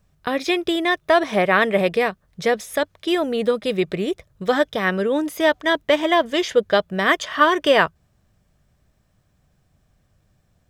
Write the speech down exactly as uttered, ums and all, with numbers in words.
Argentina तब हैरान रह गया जब सबकी उम्मीदों के विपरीत वह कैमरून से अपना पहला विश्व कप मैच हार गया।